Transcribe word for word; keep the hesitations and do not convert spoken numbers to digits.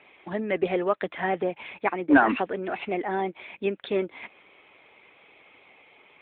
مهمة بهالوقت هذا. يعني نعم. نلاحظ إنه إحنا الآن يمكن